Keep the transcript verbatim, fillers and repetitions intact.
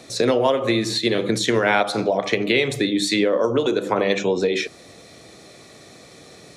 And a lot of these, you know, consumer apps and blockchain games that you see are, are really the financialization